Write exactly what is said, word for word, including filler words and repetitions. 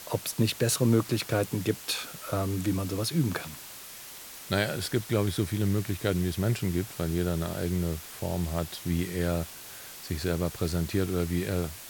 ob es nicht bessere Möglichkeiten gibt, ähm, wie man sowas üben kann. Naja, es gibt, glaube ich, so viele Möglichkeiten, wie es Menschen gibt, weil jeder eine eigene Form hat, wie er sich selber präsentiert oder wie er